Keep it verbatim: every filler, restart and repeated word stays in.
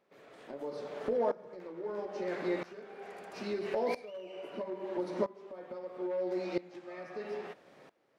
and was fourth in the World Championship. She is also co was coached by Bella Ferroli in gymnastics.